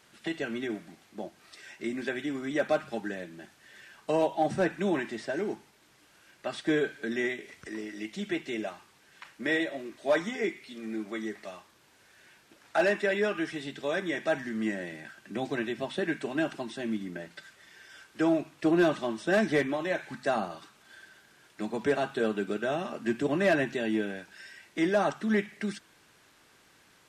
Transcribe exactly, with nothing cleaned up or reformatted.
C'était terminé au bout. Bon. Et il nous avait dit, oui, oui, il n'y a pas de problème. Or, en fait, nous, on était salauds. Parce que les, les, les types étaient là. Mais on croyait qu'ils ne nous voyaient pas. À l'intérieur de chez Citroën, il n'y avait pas de lumière. Donc, on était forcé de tourner en trente-cinq millimètres. Donc, tourner en trente-cinq, j'avais demandé à Coutard, donc opérateur de Godard, de tourner à l'intérieur. Et là, tous les... Tous